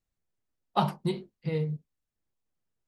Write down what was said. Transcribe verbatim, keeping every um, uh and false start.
あ、に、えー